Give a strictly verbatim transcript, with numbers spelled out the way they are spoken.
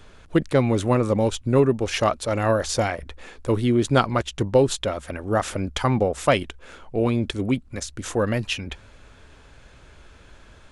Whitcomb was one of the most notable shots on our side, though he was not much to boast of in a rough-and-tumble fight, owing to the weakness before mentioned.